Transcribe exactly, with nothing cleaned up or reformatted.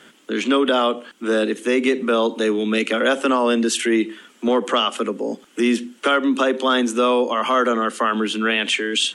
There's no doubt that if they get built, they will make our ethanol industry more profitable. These carbon pipelines, though, are hard on our farmers and ranchers.